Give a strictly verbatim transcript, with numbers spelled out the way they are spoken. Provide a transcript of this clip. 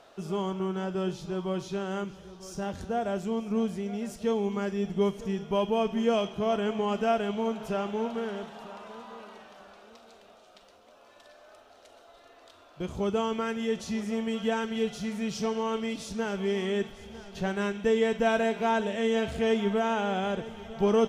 زانو نداشته باشم سخت‌تر از اون روزی نیست که اومدید گفتید بابا بیا کار مادرمون تمومه. به خدا من یه چیزی میگم یه چیزی شما میشنوید. کننده در قلعه خیبر برو